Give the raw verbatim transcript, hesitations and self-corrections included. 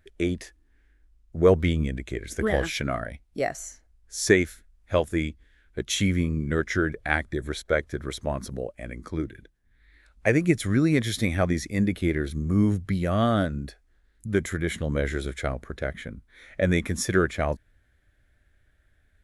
eight well-being indicators. They're yeah. called Shinari. Yes. Safe, healthy, achieving, nurtured, active, respected, responsible, and included. I think it's really interesting how these indicators move beyond the traditional measures of child protection, and they consider a child